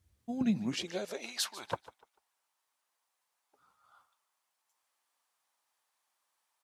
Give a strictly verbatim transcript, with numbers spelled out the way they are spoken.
Morning, rushing over eastward.